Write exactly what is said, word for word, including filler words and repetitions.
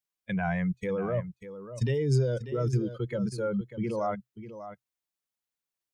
And I am Taylor Rowe. Today is a Today relatively is a quick relatively episode. Quick we get a lot. Of, we get a lot. Of